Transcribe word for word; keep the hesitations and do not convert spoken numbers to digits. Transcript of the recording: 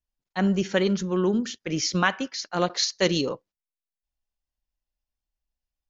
amb diferents volums prismàtics a l'exterior.